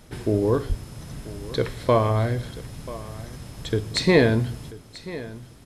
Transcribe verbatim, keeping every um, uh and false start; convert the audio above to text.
four to five to ten